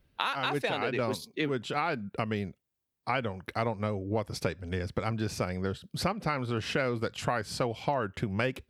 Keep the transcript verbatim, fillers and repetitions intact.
I, uh, I found I that it was, it, which I, I mean, I don't, I don't know what the statement is, but I'm just saying there's sometimes there's shows that try so hard to make